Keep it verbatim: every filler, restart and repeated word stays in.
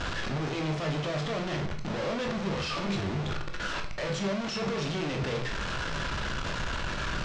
Μου δίνει φαγητό αυτό, ναι. Μπορώ να του δώσω. Okay. Έτσι όμως όπως γίνεται,